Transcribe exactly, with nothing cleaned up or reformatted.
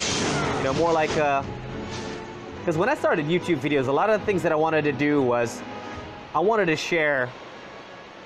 You know, more like, uh, because when I started YouTube videos, a lot of the things that I wanted to do was, I wanted to share